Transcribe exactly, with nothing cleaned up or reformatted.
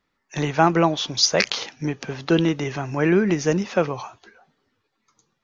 Les vins blancs sont secs mais peuvent donner des vins moelleux les années favorables.